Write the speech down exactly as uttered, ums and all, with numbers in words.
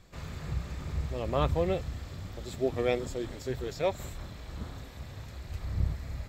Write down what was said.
Not a mark on it. I'll just walk around it so you can see for yourself.